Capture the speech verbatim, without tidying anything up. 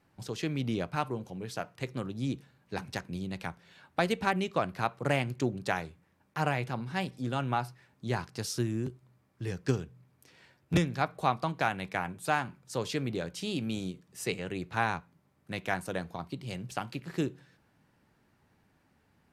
โซเชียลมีเดียภาพรวมของบริษัทเทคโนโลยีหลังจากนี้นะครับไปที่พาร์ทนี้ก่อนครับแรงจูงใจอะไรทำให้อีลอนมัสก์อยากจะซื้อเหลือเกินหนึ่งครับความต้องการในการสร้างโซเชียลมีเดียที่มีเสรีภาพในการแสดงความคิดเห็นภาษาอังกฤษก็คือ